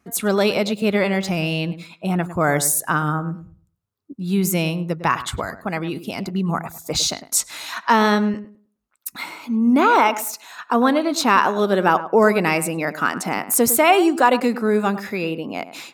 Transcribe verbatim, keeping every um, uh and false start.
It's relate, educate, or entertain. And of course, um, using the batch work whenever you can to be more efficient. Um, Next, I wanted to chat a little bit about organizing your content. So say you've got a good groove on creating it.